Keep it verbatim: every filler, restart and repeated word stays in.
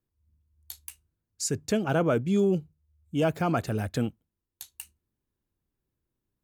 Sittin a raba biyu ya kama talatin.